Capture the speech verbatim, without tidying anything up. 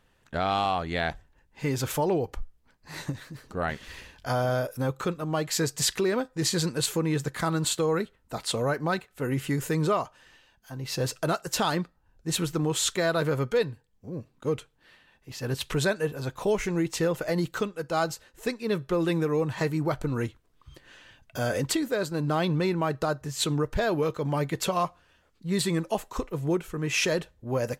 Oh, yeah. Here's a follow-up. Great. Uh, now, Cunter Mike says, disclaimer, this isn't as funny as the Cannon story. That's all right, Mike. Very few things are. And he says, and at the time, this was the most scared I've ever been. Oh, good. He said, it's presented as a cautionary tale for any Cunter dads thinking of building their own heavy weaponry. Uh, in two thousand nine, me and my dad did some repair work on my guitar using an offcut of wood from his shed where the